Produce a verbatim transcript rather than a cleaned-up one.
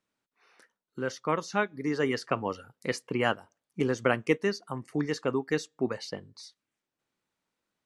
L'escorça grisa i escamosa, estriada, i les branquetes amb fulles caduques pubescents.